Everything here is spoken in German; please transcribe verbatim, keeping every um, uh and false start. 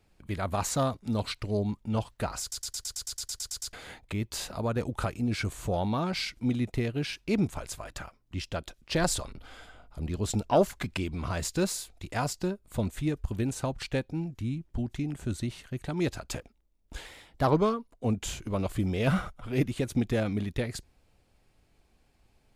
Weder Wasser noch Strom noch Gas. Geht aber der ukrainische Vormarsch militärisch ebenfalls weiter. Die Stadt Cherson haben die Russen aufgegeben, heißt es, die erste von vier Provinzhauptstädten, die Putin für sich reklamiert hatte. Darüber und über noch viel mehr rede ich jetzt mit der Militärexpertin